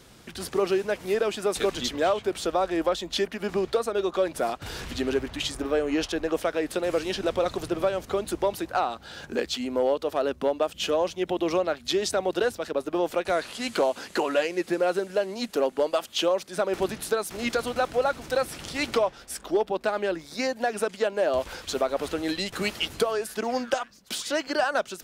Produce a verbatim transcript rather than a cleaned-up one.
Virtus.pro, że jednak nie dał się zaskoczyć, miał tę przewagę i właśnie cierpliwy był do samego końca. Widzimy, że Virtusi zdobywają jeszcze jednego fraga i co najważniejsze dla Polaków, zdobywają w końcu bombsite A. Leci Mołotow, ale bomba wciąż niepodłożona. Gdzieś tam od respa chyba zdobywał fraga Hiko. Kolejny tym razem dla Nitro. Bomba wciąż w tej samej pozycji, coraz mniej czasu dla Polaków. Teraz Hiko z kłopotami, ale jednak zabija Neo. Przewaga po stronie Liquid i to jest runda przegrana przez